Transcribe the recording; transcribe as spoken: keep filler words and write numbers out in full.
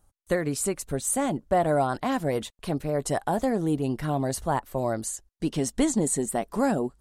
thirty-six percent better on average compared to other leading commerce platforms. Because businesses that grow